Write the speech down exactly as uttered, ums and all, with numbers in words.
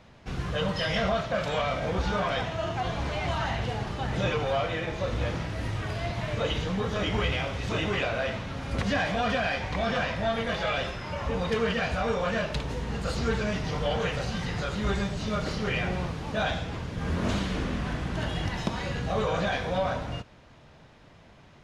哎，我讲嘢我干无啊，我不希望哎。所以无啊，你咧算起来，所以全部做一位尔，是做一位来来。下来，摸下来，摸下来，摸边个小来？我无对位下来，三位我现在十四位真上五位，十四十四位真起码十四位尔。下来，三位我下来，摸下来。